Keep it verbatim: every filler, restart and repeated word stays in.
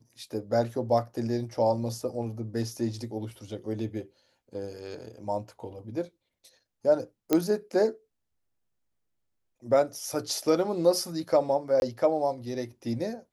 İşte belki o bakterilerin çoğalması onu da besleyicilik oluşturacak. Öyle bir e, mantık olabilir. Yani özetle ben saçlarımın nasıl yıkamam veya yıkamamam gerektiğini